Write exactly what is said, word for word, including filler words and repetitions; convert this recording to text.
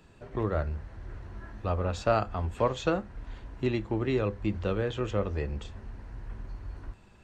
Plorant, l'abraçà amb força i li cobrí el pit de besos ardents.